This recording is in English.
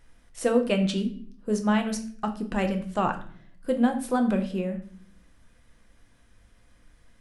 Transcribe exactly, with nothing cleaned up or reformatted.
So Genji, whose mind was occupied in thought, could not slumber here.